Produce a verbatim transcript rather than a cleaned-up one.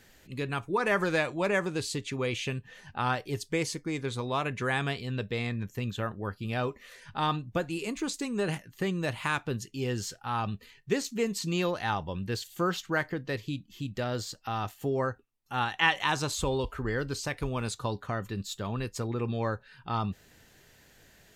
good enough, whatever that, whatever the situation. Uh, it's basically, there's a lot of drama in the band and things aren't working out. Um, but the interesting that thing that happens is um, this Vince Neil album, this first record that he, he does uh, for uh, as a solo career. The second one is called Carved in Stone. It's a little more, um,